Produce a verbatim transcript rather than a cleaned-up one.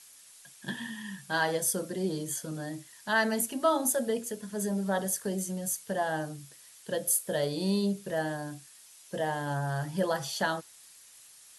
Ai, é sobre isso, né. Ai, mas que bom saber que você tá fazendo várias coisinhas pra pra distrair, pra pra relaxar um